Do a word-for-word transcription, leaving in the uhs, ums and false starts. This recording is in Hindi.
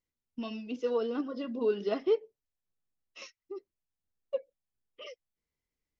मम्मी से बोलना मुझे भूल जाए।